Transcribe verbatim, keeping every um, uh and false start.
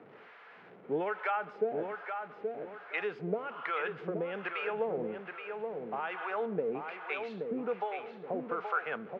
Lord God said, Lord God said, it is not good for man to be alone. I will make a suitable helper for him.